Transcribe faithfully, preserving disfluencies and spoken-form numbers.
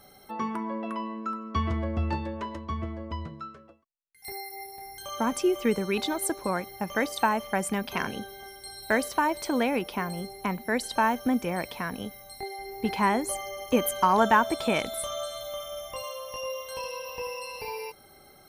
Brought to you through the regional support of First Five Fresno County, First Five Tulare County, and First Five Madera County. Because it's all about the kids.